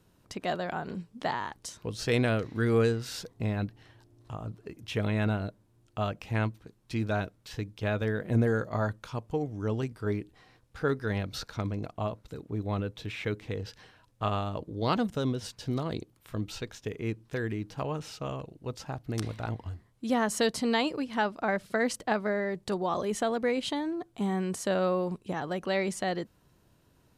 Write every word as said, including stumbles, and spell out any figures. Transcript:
together on that. Well, Zena Ruiz and uh, Joanna uh, Kemp do that together, and there are a couple really great programs coming up that we wanted to showcase. Uh, one of them is tonight from six to eight thirty. Tell us uh, what's happening with that one. Yeah, so tonight we have our first ever Diwali celebration. And so, yeah, like Larry said, it,